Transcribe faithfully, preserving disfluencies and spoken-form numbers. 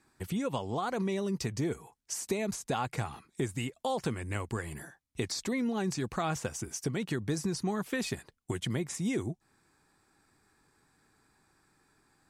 If you have a lot of mailing to do, Stamps dot com is the ultimate no-brainer. It streamlines your processes to make your business more efficient, which makes you